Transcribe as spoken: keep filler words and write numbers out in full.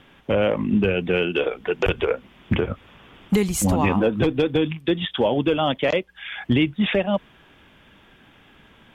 euh, de, de, de, de, de, de, de l'histoire, de, de, de, de, de l'histoire ou de l'enquête, les différents